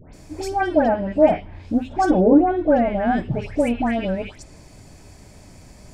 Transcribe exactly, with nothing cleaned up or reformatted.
십 년도였는데 이천오 년도에는 백 세 이상의 노인이